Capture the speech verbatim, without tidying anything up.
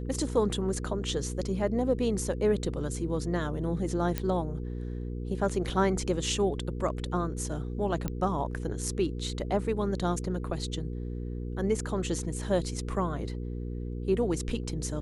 Mister Thornton was conscious that he had never been so irritable as he was now in all his life long. He felt inclined to give a short, abrupt answer, more like a bark than a speech, to everyone that asked him a question, and this consciousness hurt his pride. He had always piqued himself